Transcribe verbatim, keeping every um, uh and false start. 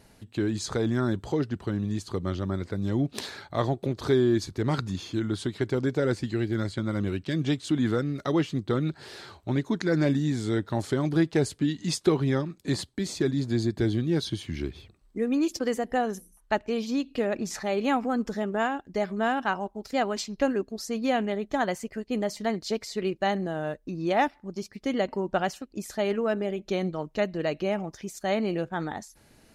israélien et proche du Premier ministre Benjamin Netanyahou a rencontré, c'était mardi, le secrétaire d'État à la sécurité nationale américaine, Jake Sullivan, à Washington. On écoute l'analyse qu'en fait André Caspi, historien et spécialiste des États-Unis à ce sujet. Le ministre des Affaires stratégiques israélien Ron Dermer a rencontré à Washington le conseiller américain à la sécurité nationale Jake Sullivan euh, hier pour discuter de la coopération israélo-américaine dans le cadre de la guerre entre Israël et le Hamas.